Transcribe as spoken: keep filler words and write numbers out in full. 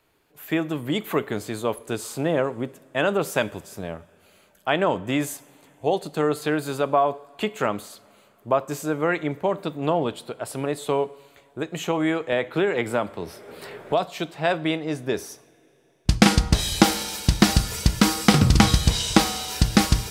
fill the weak frequencies of the snare with another sampled snare. I know this whole tutorial series is about kick drums, but this is a very important knowledge to assimilate, so let me show you a clear examples. What should have been is this.